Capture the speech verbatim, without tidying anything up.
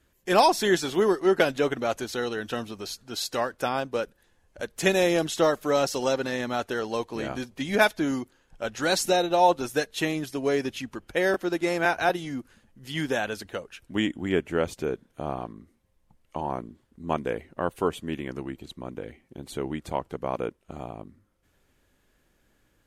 In all seriousness, we were we were kind of joking about this earlier in terms of the the start time, but a ten a.m. start for us, eleven a.m. out there locally. Yeah. Do, do you have to address that at all? Does that change the way that you prepare for the game? How, how do you view that as a coach? We we addressed it um, on Monday. Our first meeting of the week is Monday, and so we talked about it um,